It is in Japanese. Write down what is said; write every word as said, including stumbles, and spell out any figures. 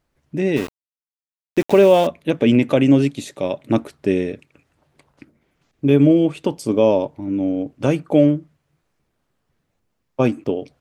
で、で、これはやっぱ稲刈りの時期しかなくて、で、もう一つが、あの、大根バイト